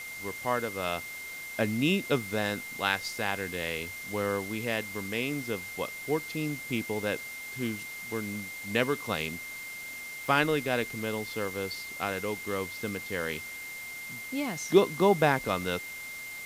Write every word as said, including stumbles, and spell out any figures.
were part of a a neat event last Saturday where we had remains of what fourteen people that who were n- never claimed. Finally got a committal service out at Oak Grove Cemetery. Yes. Go go back on this.